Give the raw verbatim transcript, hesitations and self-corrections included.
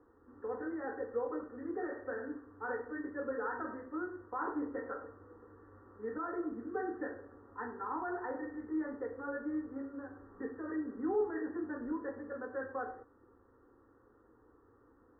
Totally as a global clinical expense or expenditure by lot of people for this sector. Regarding invention and novel identity and technologies in discovering new medicines and new technical methods for